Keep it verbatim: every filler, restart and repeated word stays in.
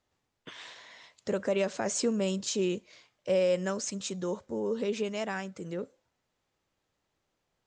Trocaria facilmente é, não sentir dor por regenerar, entendeu?